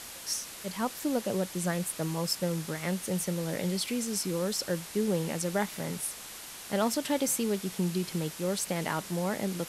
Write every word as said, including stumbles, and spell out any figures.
It helps to look at what designs the most known brands in similar industries as yours are doing as a reference, and also try to see what you can do to make yours stand out more and look